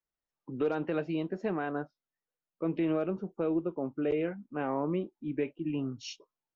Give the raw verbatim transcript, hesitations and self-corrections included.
Durante las siguientes semanas, continuaron su feudo con Flair, Naomi y Becky Lynch.